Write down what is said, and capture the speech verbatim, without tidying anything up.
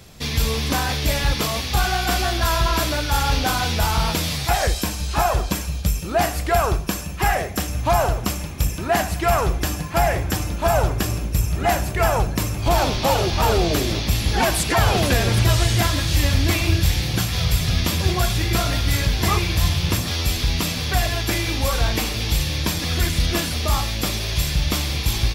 Let's go! Santa's coming down the chimney. What you gonna give me? Better be what I need. The Christmas box.